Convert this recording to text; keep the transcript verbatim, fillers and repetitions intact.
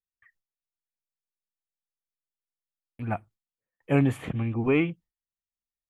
لا. ارنست هيمنجواي